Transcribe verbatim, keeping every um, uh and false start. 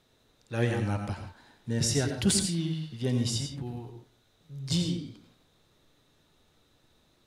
Là, il n'y en a pas. Merci à tous qui viennent ici pour dire